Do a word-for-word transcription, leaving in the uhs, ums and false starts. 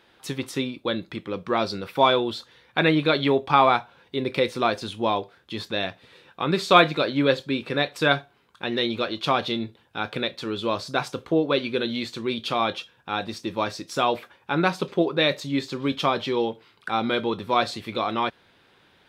activity when people are browsing the files. And then you got your power indicator lights as well, just there. On this side, you got U S B connector, and then you got your charging uh, connector as well. So that's the port where you're going to use to recharge uh, this device itself. And that's the port there to use to recharge your uh, mobile device if you got an iPhone.